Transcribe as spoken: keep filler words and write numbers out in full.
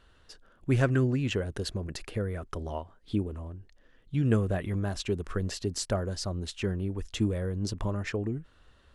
We have no leisure at this moment to carry out the law, he went on. You know that your master the prince did start us on this journey with two errands upon our shoulders.